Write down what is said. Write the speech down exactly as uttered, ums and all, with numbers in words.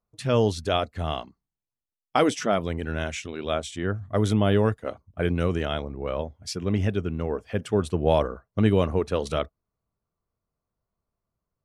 Hotels dot com. I was traveling internationally last year. I was in Mallorca. I didn't know the island well. I said, let me head to the north, head towards the water. Let me go on Hotels dot com.